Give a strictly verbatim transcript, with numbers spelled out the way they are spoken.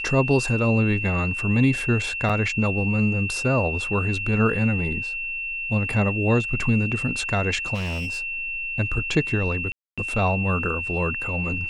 Troubles had only begun, for many fierce Scottish noblemen themselves were his bitter enemies, on account of wars between the different Scottish clans, and particularly because of the foul murder of Lord Comyn.